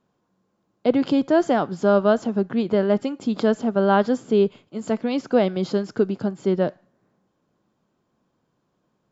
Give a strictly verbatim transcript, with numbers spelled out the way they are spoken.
educators and observers have agreed that letting teachers have a larger say in secondary school admissions could be considered